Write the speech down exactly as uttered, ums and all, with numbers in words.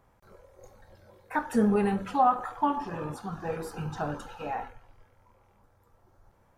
Captain William Clark Cordray was one of those interred here.